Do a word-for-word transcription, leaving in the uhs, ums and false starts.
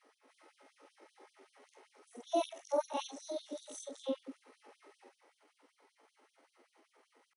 Сбер, кто такие фиксики?